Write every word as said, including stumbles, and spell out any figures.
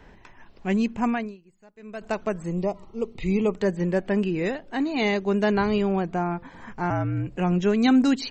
Ani pamani sapemba takpa zinda phi lopta zinda tangi ani gonda nang yong wada rangjo nyamdu